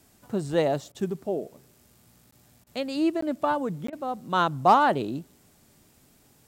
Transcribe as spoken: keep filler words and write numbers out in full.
possess to the poor. And even if I would give up my body